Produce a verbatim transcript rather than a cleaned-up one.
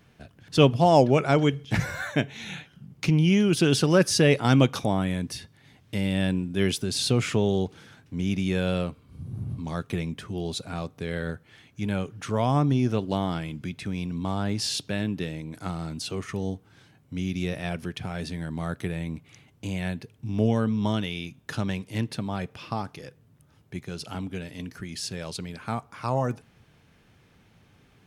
So, Paul, what I would can you so so let's say I'm a client and there's this social media marketing tools out there. You know, draw me the line between my spending on social media advertising or marketing and more money coming into my pocket because I'm going to increase sales. I mean, how how are th-